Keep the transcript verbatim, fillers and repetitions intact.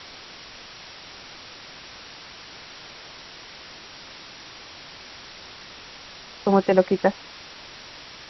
¿Cómo te lo quitas?